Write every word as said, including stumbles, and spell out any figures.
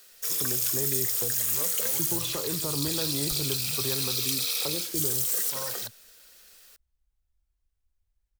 ان الفلاني يكسب، في فرصه انتر ميلان يغلب ريال مدريد، حاجات كده يعني. اه